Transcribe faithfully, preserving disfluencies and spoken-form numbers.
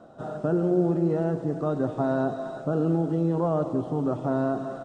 فالموريات قدحا فالمغيرات صبحا